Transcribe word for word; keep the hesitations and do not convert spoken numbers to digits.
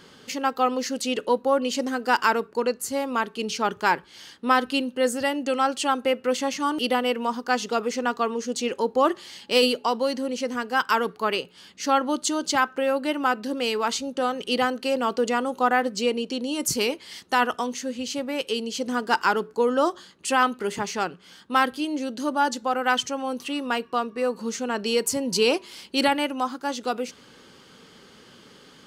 গবেষণা কর্মসূচির ওপর নিষেধাজ্ঞা আরোপ করেছে মার্কিন সরকার। মার্কিন প্রেসিডেন্ট ডোনাল্ড ট্রাম্পের প্রশাসন ইরানের মহাকাশ গবেষণা কর্মসূচির ওপর এই অবৈধ নিষেধাজ্ঞা আরোপ করে। সর্বোচ্চ চাপ প্রয়োগের মাধ্যমে ওয়াশিংটন ইরানকে নতজানু করার যে নীতি নিয়েছে তার অংশ হিসেবে এই নিষেধাজ্ঞা আরোপ করল ট্রাম্প প্রশাসন। মার্কিন যুদ্ধবাজ পররাষ্ট্রমন্ত্রী মাইক পম্পেও ঘোষণা দিয়েছেন যে ইরানের মহাকাশ গবেষণা